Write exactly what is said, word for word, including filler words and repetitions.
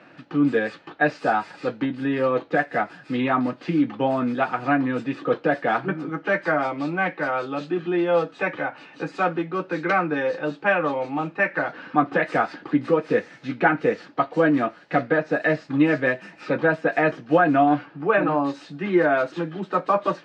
Donde está la biblioteca? Mi amo T-Bone, la araño discoteca. Discoteca, moneca, la biblioteca. Esa bigote grande, el perro, manteca. Manteca, bigote, gigante, pequeño. Cabeza es nieve, cerveza es bueno. Buenos días, me gusta papas